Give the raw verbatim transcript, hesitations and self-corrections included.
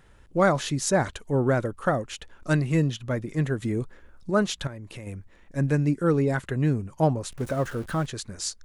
While she sat, or rather crouched, unhinged by the interview, lunchtime came, and then the early afternoon, almost without her consciousness.